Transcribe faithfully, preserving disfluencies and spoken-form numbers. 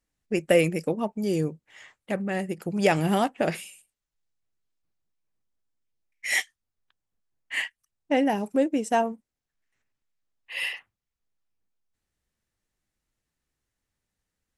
Vì tiền thì cũng hông nhiều, đam mê thì cũng dần hết rồi. Thế là hông biết vì sao